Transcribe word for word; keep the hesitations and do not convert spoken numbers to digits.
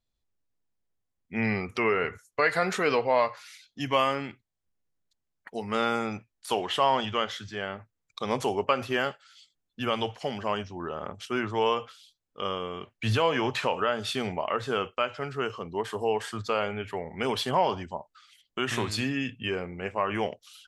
嗯，对，backcountry 的话，一般我们走上一段时间，可能走个半天，一般都碰不上一组人，所以说，呃，比较有挑战性吧。而且 backcountry 很多时候是在那种没有信号的地方，所以手嗯机也没法用。